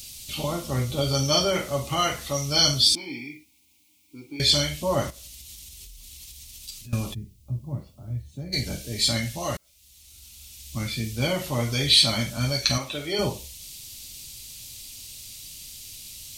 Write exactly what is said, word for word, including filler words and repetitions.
Fourth, does another apart from them say that they shine forth? Devotee, of course, I say that they shine forth. I say, therefore they shine on account of you.